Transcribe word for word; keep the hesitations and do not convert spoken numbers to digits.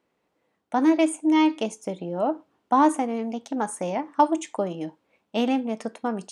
Bana resimler gösteriyor. Bazen önümdeki masaya havuç koyuyor. Elimle tutmam için